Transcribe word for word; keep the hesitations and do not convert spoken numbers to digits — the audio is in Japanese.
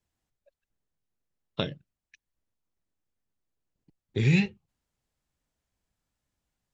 はい。え